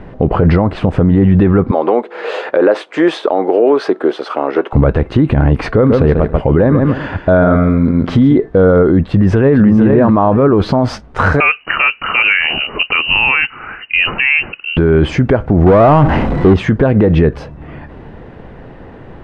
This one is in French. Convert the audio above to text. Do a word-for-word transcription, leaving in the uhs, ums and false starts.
auprès de gens qui sont familiers du développement. Donc euh, l'astuce, en gros, c'est que ce sera un jeu de combat tactique, un X COM, ça, il n'y a pas de problème, problème euh, qui euh, utiliserait l'univers Marvel au sens très de super pouvoirs et super gadgets.